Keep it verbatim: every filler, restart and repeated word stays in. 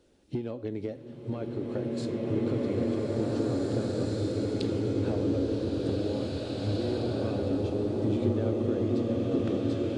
You're not going to get micro cracks in your cutting edge of however, the more real advantage is you can now create a good